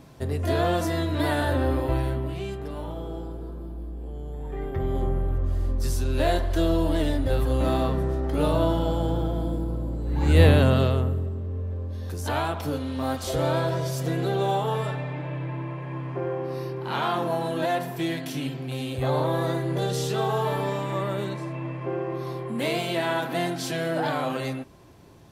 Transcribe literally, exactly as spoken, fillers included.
And it doesn't matter where we go, just let the wind of love blow, yeah. Cause I put my trust in the Lord, I won't let fear keep me on the shores. May I venture out in